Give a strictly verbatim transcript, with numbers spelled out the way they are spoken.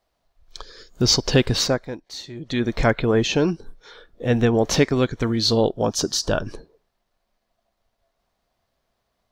This will take a second to do the calculation, and then we'll take a look at the result once it's done.